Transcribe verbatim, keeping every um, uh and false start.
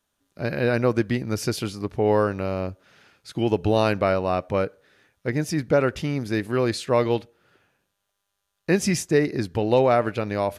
I, I know they've beaten the Sisters of the Poor and uh, School of the Blind by a lot, but against these better teams, they've really struggled. N C State is below average on the offense.